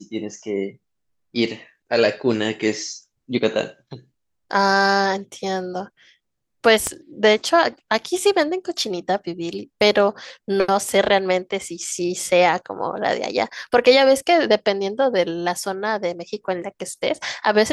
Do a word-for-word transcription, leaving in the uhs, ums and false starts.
tienes que ir a la cuna que es Yucatán. Ah, entiendo. Pues de hecho a- aquí sí venden cochinita pibil, pero no sé realmente si sí sea como la de allá, porque ya ves que dependiendo de la zona de México en la que estés, a veces